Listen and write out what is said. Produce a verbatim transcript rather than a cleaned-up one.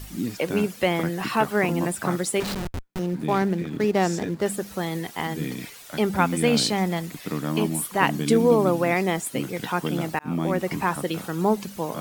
we've been hovering in this conversation between form and freedom and discipline and improvisation, and it's that dual awareness that you're talking about, or the capacity for multiple